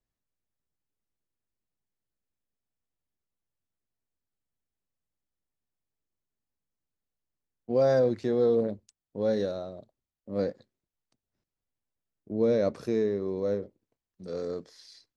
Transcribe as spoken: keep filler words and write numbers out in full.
Ouais, ok, ouais, ouais. Ouais, il y a... Ouais. Ouais, après, euh, ouais. Euh, pff.